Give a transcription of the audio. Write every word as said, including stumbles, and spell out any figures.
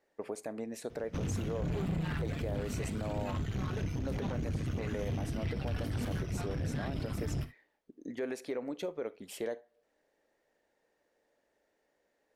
pero pues también esto trae consigo el que a veces no, no te cuentan tus problemas, no te cuentan tus aflicciones, ¿no? Entonces, yo les quiero mucho, pero quisiera